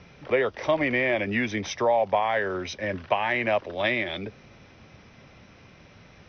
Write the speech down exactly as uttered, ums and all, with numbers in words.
They are coming in and using straw buyers and buying up land